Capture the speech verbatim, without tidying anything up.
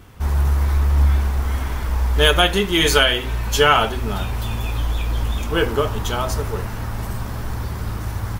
Now they did use a jar, didn't they? We haven't got any jars, have we?